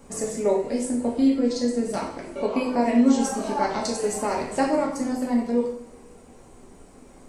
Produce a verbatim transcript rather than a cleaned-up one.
Se flocului sunt copiii cu exces de zahăr, copiii care nu justifică această stare. Zahărul acționează la nivelul